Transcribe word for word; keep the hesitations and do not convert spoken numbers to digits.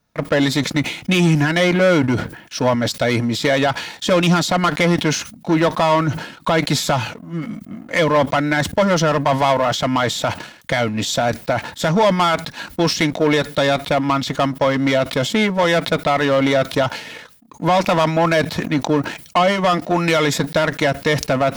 tarpeellisiksi, niin niihinhän ei löydy Suomesta ihmisiä. Ja se on ihan sama kehitys kuin joka on kaikissa Euroopan, näissä Pohjois-Euroopan vauraissa maissa käynnissä. Että sä huomaat bussinkuljettajat ja mansikanpoimijat ja siivoojat ja tarjoilijat ja valtavan monet niin kuin aivan kunnialliset tärkeät tehtävät